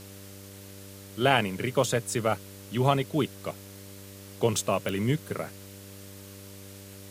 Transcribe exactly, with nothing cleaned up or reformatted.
Läänin rikosetsivä Juhani Kuikka, konstaapeli Mykrä,